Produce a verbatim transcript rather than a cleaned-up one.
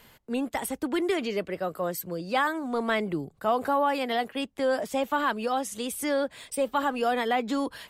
minta satu benda je daripada kawan-kawan semua, yang memandu. Kawan-kawan yang dalam kereta, saya faham you all selesa, saya faham you all nak laju,